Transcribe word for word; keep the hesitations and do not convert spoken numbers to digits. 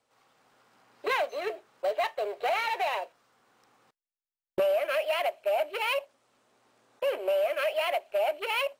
No, dude. Wake up and get out of bed. Man, aren't you out of bed yet? Dude, man, aren't you out of bed yet?